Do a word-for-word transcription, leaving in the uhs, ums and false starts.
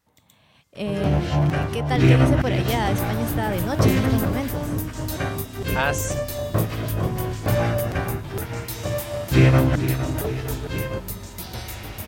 Eh, ¿Qué tal que dice por allá? España está de noche en estos momentos. Ah, sí. Bien, bien, bien.